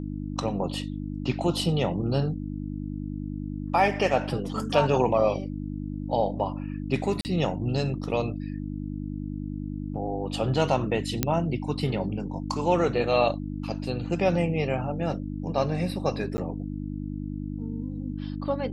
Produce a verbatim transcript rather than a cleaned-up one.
그런 거지. 니코틴이 없는 빨대 같은, 그 극단적으로 말하면, 전자담배. 어, 막, 니코틴이 없는 그런, 뭐, 전자담배지만 니코틴이 없는 거. 그거를 내가 같은 흡연 행위를 하면, 어, 나는 해소가 되더라고. 음, 그러면